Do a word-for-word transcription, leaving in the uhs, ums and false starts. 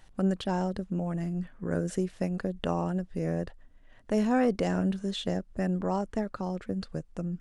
When the child of morning, rosy-fingered dawn, appeared, they hurried down to the ship and brought their cauldrons with them.